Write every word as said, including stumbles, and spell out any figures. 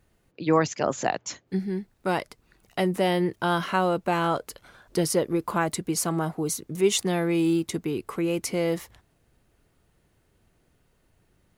your skill set. Mm-hmm. Right. And then uh, how about, does it require to be someone who is visionary, to be creative?